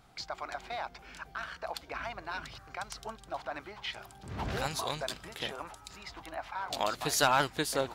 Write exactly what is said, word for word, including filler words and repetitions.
davon erfährt, achte auf die geheimen Nachrichten ganz unten auf deinem Bildschirm. Ganz unten? Auf deinem Bildschirm okay. siehst du den Erfahrungsbeitrag. Oh, du Pisser, du Pisser.